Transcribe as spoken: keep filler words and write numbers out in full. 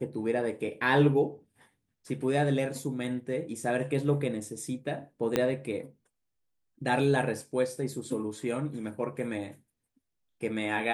que tuviera de que algo, si pudiera leer su mente y saber qué es lo que necesita, podría de que darle la respuesta y su solución y mejor que me, que me haga